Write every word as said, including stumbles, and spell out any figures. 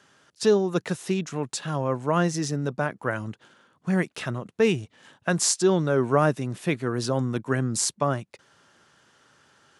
Still the cathedral tower rises in the background, where it cannot be, and still no writhing figure is on the grim spike.